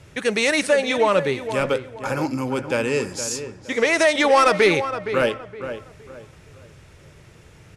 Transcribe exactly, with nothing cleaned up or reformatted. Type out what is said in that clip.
You can be anything you want to be. Yeah, but I don't know what that is. You can be anything you want to be. Right, right.